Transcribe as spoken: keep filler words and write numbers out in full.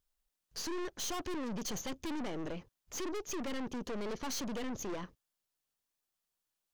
Sul shopping il diciassette novembre. Servizi garantito nelle fasce di garanzia.